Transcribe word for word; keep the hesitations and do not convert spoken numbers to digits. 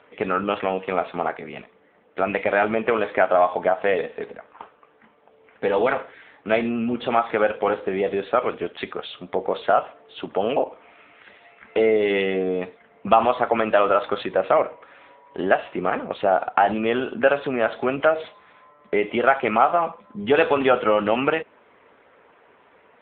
que no nos lo anuncien la semana que viene. En plan de que realmente aún les queda trabajo que hacer, etcétera. Pero bueno, no hay mucho más que ver por este diario de desarrollo, chicos. Un poco sad, supongo. Eh, vamos a comentar otras cositas ahora. Lástima, ¿eh? O sea, a nivel de resumidas cuentas, eh, Tierra Quemada, yo le pondría otro nombre.